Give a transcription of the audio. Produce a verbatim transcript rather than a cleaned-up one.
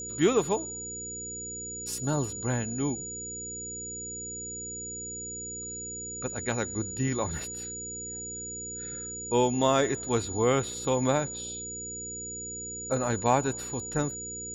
Beautiful. Smells brand new. But I got a good deal on it. Oh my, it was worth so much. And I bought it for ten